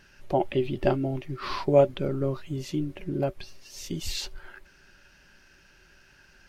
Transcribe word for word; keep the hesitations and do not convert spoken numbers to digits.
Ça dépend évidemment du choix de l'origine de l'abscisse.